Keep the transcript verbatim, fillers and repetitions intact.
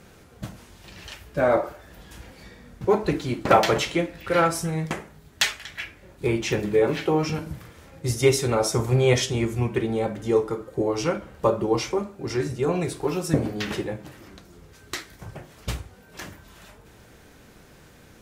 Так, вот такие тапочки красные, эйч энд эм тоже. Здесь у нас внешняя и внутренняя обделка кожи, подошва уже сделана из кожезаменителя.